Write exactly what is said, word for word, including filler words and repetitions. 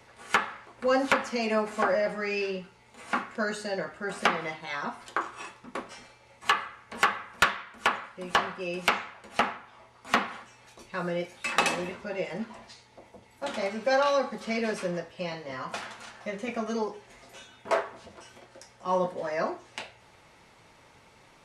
One potato for every person or person and a half. So you can gauge how many you need to put in. Okay, we've got all our potatoes in the pan now. I'm going to take a little olive oil.